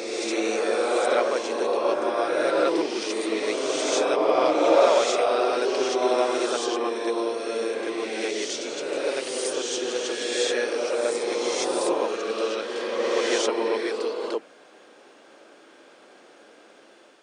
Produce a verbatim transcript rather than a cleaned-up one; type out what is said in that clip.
Zdravotní to pomáhá, na tom kůžku změny, když se zapomáhá, udáváš, ale to už udáváme zase, že máme tego, tego nie czcić. Kilka takich historycznych rzeczy oczywiście przy okazji tego się nasuwa, choćby to, że podjeżdża po robię to, to